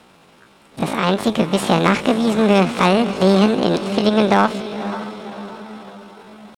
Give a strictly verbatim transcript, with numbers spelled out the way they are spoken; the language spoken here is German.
Das einzige bisher nachgewiesene Fall Lehen in Villingendorf